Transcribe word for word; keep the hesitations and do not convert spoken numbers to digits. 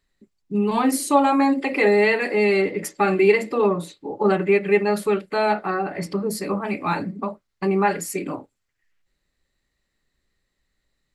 No es solamente querer eh, expandir estos o o dar die- rienda suelta a estos deseos animales, ¿no? Animales, sino